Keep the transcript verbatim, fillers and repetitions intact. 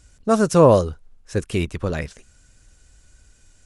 "Not at all," said Katy politely.